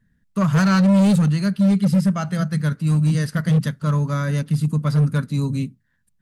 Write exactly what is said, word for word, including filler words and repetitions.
तो हर आदमी यही सोचेगा कि ये किसी से बातें बातें करती होगी, या इसका कहीं चक्कर होगा, या किसी को पसंद करती होगी।